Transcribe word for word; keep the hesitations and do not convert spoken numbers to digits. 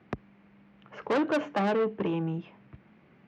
сколько старый премий